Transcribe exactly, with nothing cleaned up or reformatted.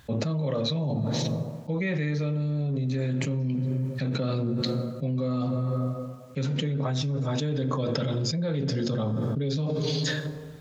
못한 거라서 거기에 대해서는 이제 좀 약간 뭔가 계속적인 관심을 가져야 될 것 같다라는 생각이 들더라고요. 그래서